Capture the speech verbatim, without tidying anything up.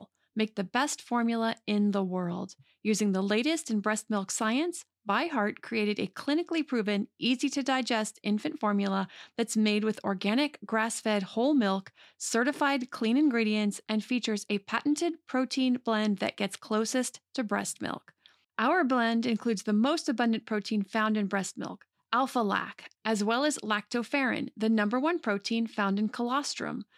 Make the best formula in the world. Using the latest in breast milk science, ByHeart created a clinically proven, easy-to-digest infant formula that's made with organic, grass-fed whole milk, certified clean ingredients, and features a patented protein blend that gets closest to breast milk. Our blend includes the most abundant protein found in breast milk, alpha-lac, as well as lactoferrin, the number one protein found in colostrum.